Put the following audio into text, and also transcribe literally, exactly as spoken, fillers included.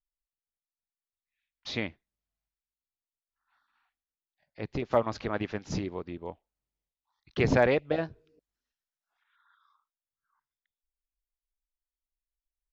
Sì, e ti fa uno schema difensivo tipo. Che sarebbe?